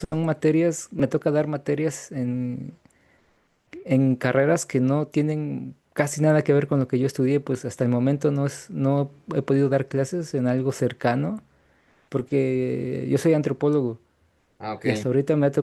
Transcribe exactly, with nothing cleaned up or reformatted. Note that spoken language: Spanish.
son materias, me toca dar materias en, en carreras que no tienen casi nada que ver con lo que yo estudié, pues hasta el momento no es, no he podido dar clases en algo cercano, porque yo soy antropólogo Ah, ok. y hasta ahorita me ha